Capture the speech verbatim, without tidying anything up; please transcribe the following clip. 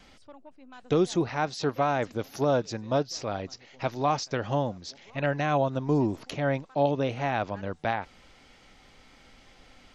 Those who have survived the floods and mudslides have lost their homes and are now on the move, carrying all they have on their back.